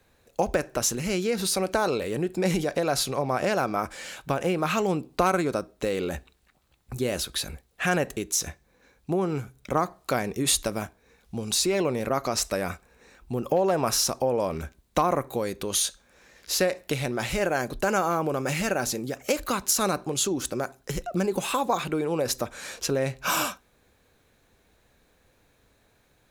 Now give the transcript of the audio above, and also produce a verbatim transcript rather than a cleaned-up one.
opettaa sille, hei Jeesus sanoi tälleen ja nyt me ei elä sun omaa elämää, vaan ei mä haluan tarjota teille Jeesuksen, hänet itse, mun rakkain ystävä, mun sieluni rakastaja, mun olemassaolon tarkoitus, se, kehen mä herään, kun tänä aamuna mä heräsin ja ekat sanat mun suusta, mä, mä niinku havahduin unesta silleen,